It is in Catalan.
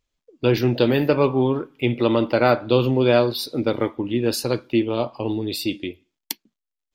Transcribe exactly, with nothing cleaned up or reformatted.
L'Ajuntament de Begur implementarà dos models de recollida selectiva al municipi.